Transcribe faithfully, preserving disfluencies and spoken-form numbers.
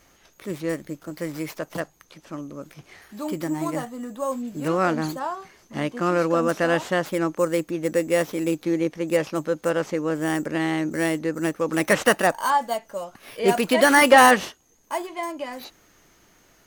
Plusieurs, puis quand elle dit je t'attrape, tu prends le doigt. Puis donc tout le monde avait le doigt au milieu, voilà. Comme ça. Et quand le roi va à la chasse, il emporte des pieds de bégasse, il les tue, les prégasses, l'on peut pas à ses voisins, brin, brin, deux brins, trois brins, quand je t'attrape. Ah d'accord. Et, et après, puis tu donnes un gage. Ah, il y avait un gage.